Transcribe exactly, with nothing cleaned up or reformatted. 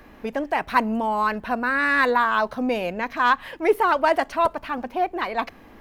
มีตั้งแต่พันมอญพม่าลาวเขมรนะคะไม่ทราบว่าจะชอบประทางประเทศไหนล่ะ